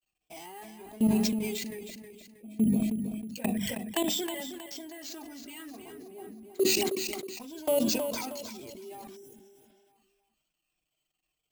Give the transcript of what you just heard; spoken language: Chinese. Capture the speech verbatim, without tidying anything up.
能成立是但是呢，现在社会变了，不是不是说只有靠体力啊。